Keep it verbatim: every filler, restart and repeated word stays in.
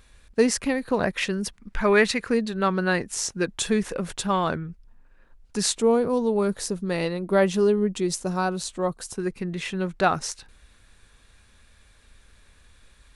These chemical actions poetically denominates the tooth of time. Destroy all the works of man and gradually reduce the hardest rocks to the condition of dust.